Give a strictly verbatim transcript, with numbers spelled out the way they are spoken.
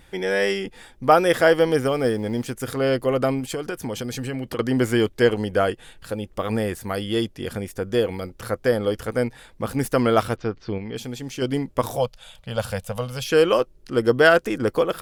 ענייני בני חי ומזון, עניינים שצריך לכל אדם שואל את עצמו, יש אנשים שמוטרדים בזה יותר מדי, איך אני אתפרנס, מה יהיה איתי, איך אני אסתדר, מה אתחתן, לא אתחתן, מכניס אותם ללחץ עצום. יש אנשים שיודעים פחות להילחץ, אבל זה שאלות לגבי העתיד, לכל אחד.